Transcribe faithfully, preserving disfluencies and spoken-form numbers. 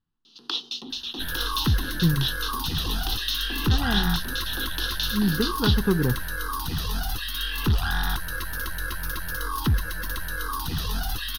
Sim. É. Dentro da fotografia.